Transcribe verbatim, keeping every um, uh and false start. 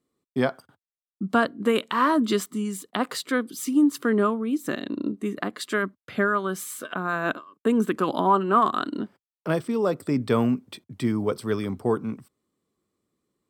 Yeah. But they add just these extra scenes for no reason. These extra perilous uh, things that go on and on. And I feel like they don't do what's really important